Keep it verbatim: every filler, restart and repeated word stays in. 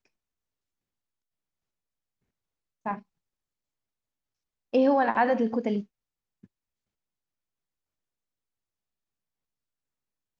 صح. ايه هو العدد الكتلي؟